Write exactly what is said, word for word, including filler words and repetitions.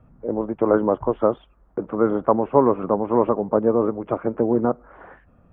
hemos dicho las mismas cosas, entonces estamos solos, estamos solos acompañados de mucha gente buena